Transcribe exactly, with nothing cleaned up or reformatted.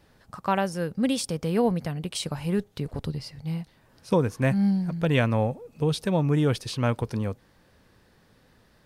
かからず無理して出ようみたいな力士が減るっていうことですよね。そうですね、うん、やっぱりあのどうしても無理をしてしまうことによって